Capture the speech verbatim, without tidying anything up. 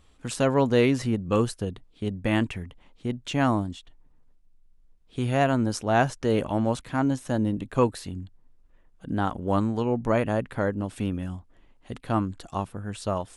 For several days he had boasted, he had bantered, he had challenged. He had on this last day almost condescended to coaxing, but not one little bright-eyed cardinal female had come to offer herself.